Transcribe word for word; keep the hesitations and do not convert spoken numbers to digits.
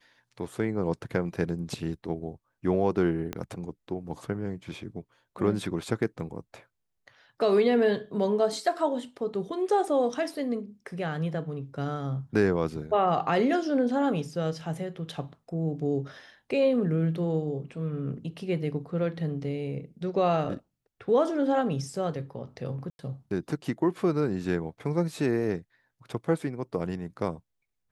또 스윙을 어떻게 하면 되는지 또 용어들 같은 것도 막 설명해 주시고 그런 음. 식으로 시작했던 것 같아요. 그러니까 왜냐면 뭔가 시작하고 싶어도 혼자서 할 수 있는 그게 아니다 보니까 네, 맞아요. 뭔가 알려주는 사람이 있어야 자세도 잡고 뭐 게임 룰도 좀 익히게 되고 그럴 텐데 이- 누가 도와주는 사람이 있어야 될 것 같아요. 그쵸? 네, 특히 골프는 이제 뭐 평상시에 접할 수 있는 것도 아니니까